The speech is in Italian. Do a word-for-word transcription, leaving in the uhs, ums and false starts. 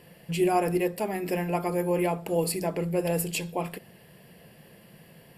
girare direttamente nella categoria apposita per vedere se c'è qualche